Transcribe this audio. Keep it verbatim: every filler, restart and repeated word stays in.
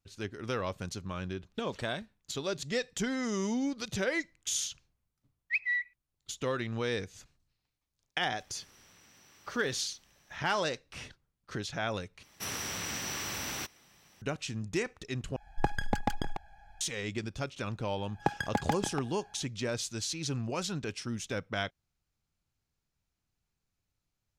They're, they're offensive minded. Okay. So let's get to the takes. Starting with at Chris Halleck. Chris Halleck. Production dipped in twenty. In the touchdown column. A closer look suggests the season wasn't a true step back.